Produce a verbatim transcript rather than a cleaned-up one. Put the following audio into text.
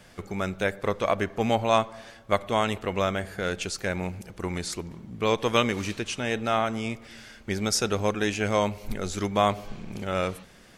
dokumentech pro to, aby pomohla v aktuálních problémech českému průmyslu. Bylo to velmi užitečné jednání. My jsme se dohodli, že ho zhruba